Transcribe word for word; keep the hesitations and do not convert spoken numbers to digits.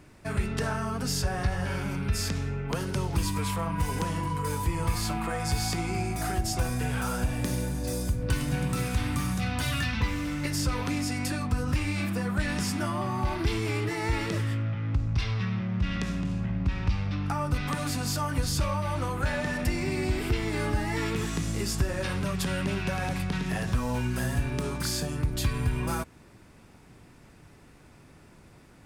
Carried down the sands, when the whispers from the wind reveal some crazy secrets left behind. It's so easy to believe there is no meaning. All the bruises on your soul already healing. Is there no turning back? An old man looks into